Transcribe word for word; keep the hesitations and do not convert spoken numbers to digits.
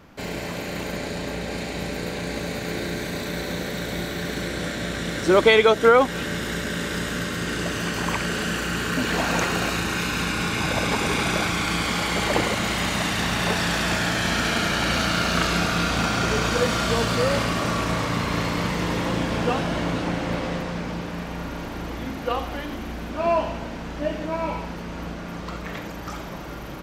Is it okay to go through? Dumping? No! Take it off!